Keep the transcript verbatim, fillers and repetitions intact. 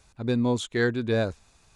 I've been most scared to death.